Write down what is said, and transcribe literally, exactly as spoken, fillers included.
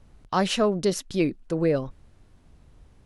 I shall dispute the will.